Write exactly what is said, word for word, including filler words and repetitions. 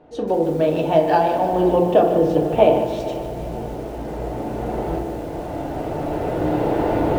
Visible to me had I only looked up as a past.